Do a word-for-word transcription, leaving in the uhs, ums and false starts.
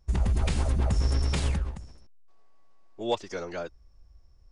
What is going on, guys?